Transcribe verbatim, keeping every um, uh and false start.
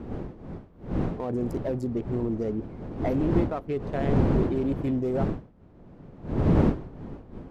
Emergency exit देखने को मिल जाएगी। एलिंग भी काफ़ी अच्छा है, एरी फील देगा।